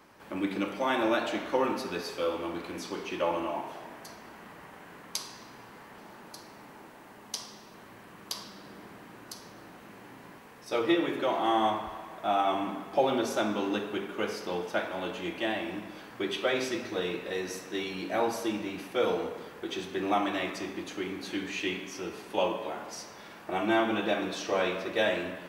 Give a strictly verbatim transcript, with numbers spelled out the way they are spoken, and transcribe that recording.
And we can apply an electric current to this film and we can switch it on and off. So here we've got our um, Polymer liquid crystal technology again, which basically is the L C D film which has been laminated between two sheets of float glass. And I'm now going to demonstrate again